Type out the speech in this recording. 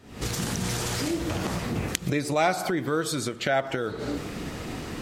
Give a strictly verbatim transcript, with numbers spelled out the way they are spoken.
These last three verses of chapter